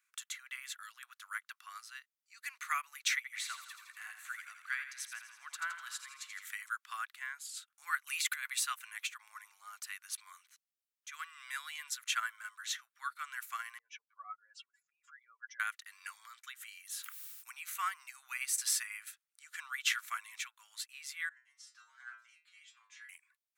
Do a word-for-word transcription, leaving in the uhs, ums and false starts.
to two days early with direct deposit, you can probably treat yourself to an ad-free upgrade to spend more time listening to your favorite podcasts, or at least grab yourself an extra morning latte this month. Join millions of Chime members who work on their financial progress with fee-free overdraft and no monthly fees. When you find new ways to save, you can reach your financial goals easier and still have the occasional treat.